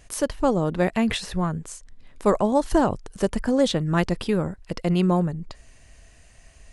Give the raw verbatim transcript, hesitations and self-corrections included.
that followed were anxious ones, for all felt that a collision might occur at any moment.